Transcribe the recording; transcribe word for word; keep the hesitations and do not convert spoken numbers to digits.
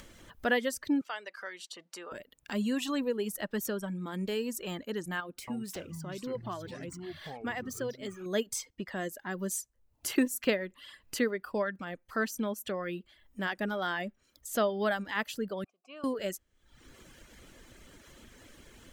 But I just couldn't find the courage to do it. I usually release episodes on Mondays, and it is now Tuesday, oh, so I do apologize. I do apologize. My episode is late because I was too scared to record my personal story, not gonna lie. So what I'm actually going to do is